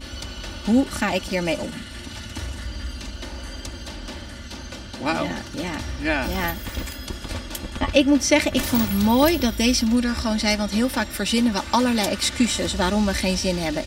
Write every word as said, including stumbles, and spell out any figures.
Hoe ga ik hiermee om? Wauw. Ja, ja, ja. ja. Nou, ik moet zeggen, ik vond het mooi dat deze moeder gewoon zei, want heel vaak verzinnen we allerlei excuses waarom we geen zin hebben